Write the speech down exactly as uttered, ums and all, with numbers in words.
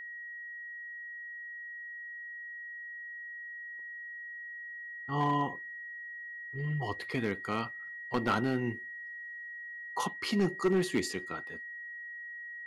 어, 음, 어떻게 될까? 어, 나는 커피는 끊을 수 있을 것 같아.